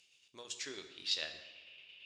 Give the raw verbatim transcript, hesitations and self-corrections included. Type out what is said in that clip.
Most true, he said.